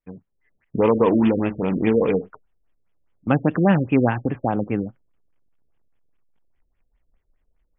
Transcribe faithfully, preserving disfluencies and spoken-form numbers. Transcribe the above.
درجة أولى مثلا، إيه رأيك؟ ما شكلها كده هترسى على كده.